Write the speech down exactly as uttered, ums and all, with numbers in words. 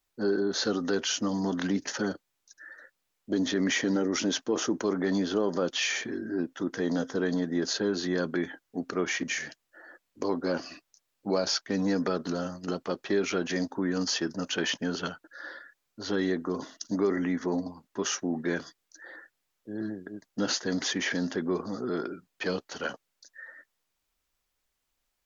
serdeczną modlitwę. Będziemy się na różny sposób organizować tutaj na terenie diecezji, aby uprosić Boga łaskę nieba dla, dla papieża, dziękując jednocześnie za, za jego gorliwą posługę następcy świętego Piotra.